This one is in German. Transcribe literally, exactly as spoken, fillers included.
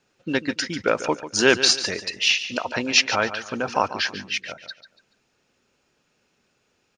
Der Getriebe erfolgt selbsttätig in Abhängigkeit von der Fahrgeschwindigkeit.